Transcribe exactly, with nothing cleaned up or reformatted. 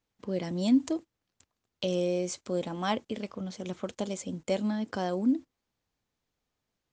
Empoderamiento es poder amar y reconocer la fortaleza interna de cada uno